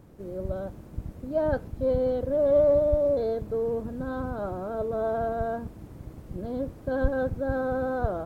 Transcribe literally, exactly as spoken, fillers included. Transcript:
сила, як череду гнала, не сказала